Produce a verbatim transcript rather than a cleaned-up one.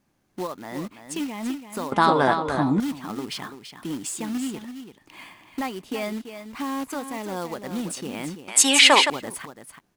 我们竟然走到了同一条路上，并相遇了。那一天，他坐在了我的面前，接受我的采。